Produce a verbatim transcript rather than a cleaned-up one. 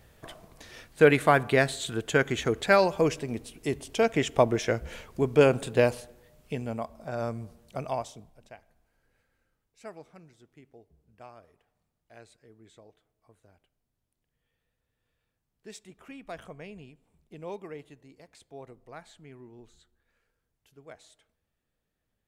thirty-five guests at a Turkish hotel hosting its, its Turkish publisher were burned to death in an, um, an arson attack. Several hundreds of people died as a result of that. This decree by Khomeini inaugurated the export of blasphemy rules to the West.